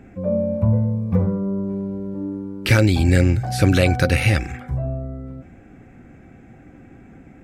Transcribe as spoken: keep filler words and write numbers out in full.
Kaninen som längtade hem.